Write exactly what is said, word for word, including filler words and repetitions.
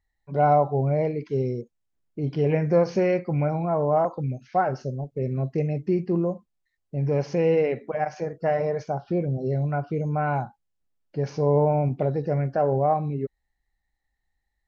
bravo con él y que, y que él entonces, como es un abogado como falso, ¿no? Que no tiene título, entonces puede hacer caer esa firma y es una firma que son prácticamente abogados millonarios.